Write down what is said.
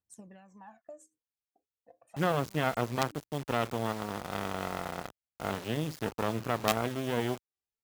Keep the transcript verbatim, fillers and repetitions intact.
sobre as marcas? Não, assim, a- as marcas contratam a, a- a agência para um trabalho e aí eu